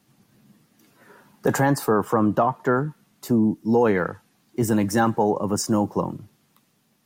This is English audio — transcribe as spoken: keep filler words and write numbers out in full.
The transfer from "doctor" to "lawyer" is an example of a snow clone.